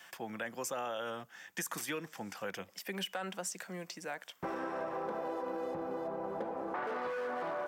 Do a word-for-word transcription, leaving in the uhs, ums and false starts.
Punkt, ein großer äh, Diskussionspunkt heute. Ich bin gespannt, was die Community sagt.